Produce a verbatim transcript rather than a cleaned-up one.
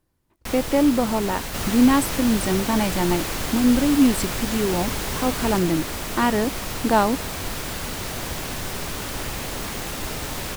पेटेल बहलआ वीनास फिल्म्सजों बानायजानाय मोनब्रै मिउजिक भिडिअ'आव फाव खालामदों आरो गाव